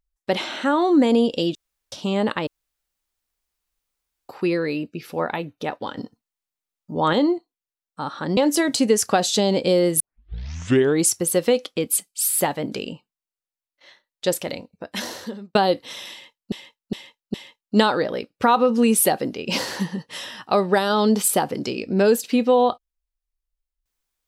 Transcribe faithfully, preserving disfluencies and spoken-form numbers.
But how many agents can I query before I get one? One? A hundred? The answer to this question is very specific. It's seventy. Just kidding, but, but not really. Probably seventy. Around seventy. Most people